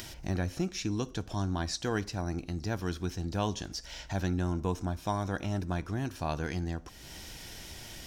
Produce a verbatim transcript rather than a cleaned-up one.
and I think she looked upon my storytelling endeavors with indulgence, having known both my father and my grandfather in their